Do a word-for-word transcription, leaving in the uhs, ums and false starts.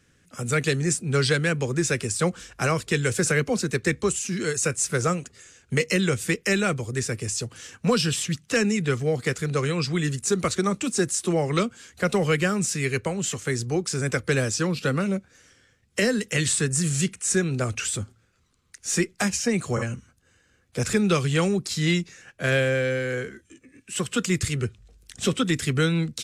en disant que la ministre n'a jamais abordé sa question, alors qu'elle l'a fait. Sa réponse n'était peut-être pas su, euh, satisfaisante, mais elle l'a fait, elle a abordé sa question. Moi, je suis tanné de voir Catherine Dorion jouer les victimes, parce que dans toute cette histoire-là, quand on regarde ses réponses sur Facebook, ses interpellations, justement, là, elle, elle se dit victime dans tout ça. C'est assez incroyable. Catherine Dorion qui est euh, sur toutes les tribunes, sur toutes les tribunes,